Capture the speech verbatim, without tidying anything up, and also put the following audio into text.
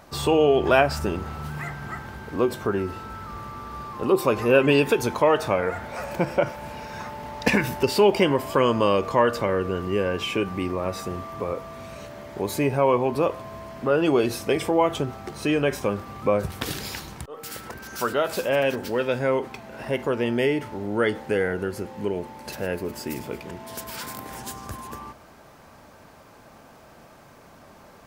Soil lasting. It looks pretty. It looks like, I mean, if it's a car tire. If the sole came from a car tire, then yeah, it should be lasting. But we'll see how it holds up. But anyways, thanks for watching. See you next time. Bye. Forgot to add, where the hell heck are they made? Right there. There's a little tag. Let's see if I can